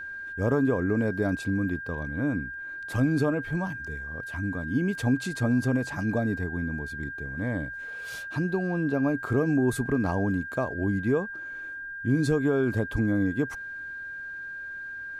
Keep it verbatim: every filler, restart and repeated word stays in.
여러 이제 언론에 대한 질문도 있다고 하면은 전선을 펴면 안 돼요. 장관이. 이미 정치 전선의 장관이 되고 있는 모습이기 때문에 한동훈 장관이 그런 모습으로 나오니까 오히려 윤석열 대통령에게